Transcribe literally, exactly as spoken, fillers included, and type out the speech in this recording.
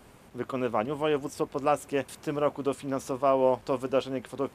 wykonywaniu. Województwo podlaskie w tym roku dofinansowało to wydarzenie kwotą